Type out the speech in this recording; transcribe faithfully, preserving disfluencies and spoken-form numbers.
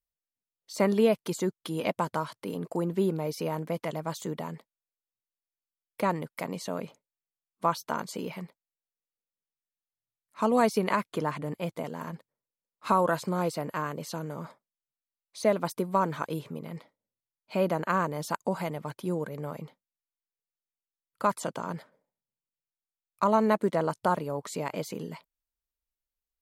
Sen liekki sykkii epätahtiin kuin viimeisiään vetelevä sydän. Kännykkäni soi. Vastaan siihen. Haluaisin äkkilähdön etelään. Hauras naisen ääni sanoo. Selvästi vanha ihminen. Heidän äänensä ohenevat juuri noin. Katsotaan. Alan näpytellä tarjouksia esille.